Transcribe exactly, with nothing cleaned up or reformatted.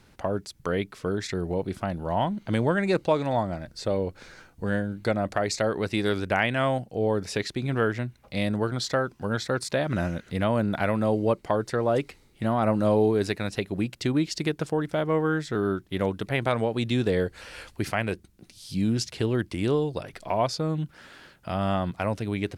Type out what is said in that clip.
parts break first or what we find wrong. I mean, we're going to get plugging along on it. So we're going to probably start with either the dyno or the six-speed conversion, and we're going to start we're going to start stabbing at it, you know, and I don't know what parts are like. You know, I don't know, is it going to take a week, two weeks to get the forty-five overs? Or, you know, depending upon what we do there, we find a used killer deal, like awesome. Um, I don't think we get the